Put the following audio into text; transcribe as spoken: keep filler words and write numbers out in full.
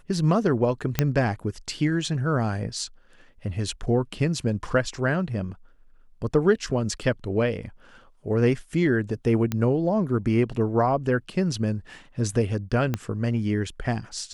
His mother welcomed him back with tears in her eyes, and his poor kinsmen pressed round him. But the rich ones kept away, for they feared that they would no longer be able to rob their kinsmen as they had done for many years past.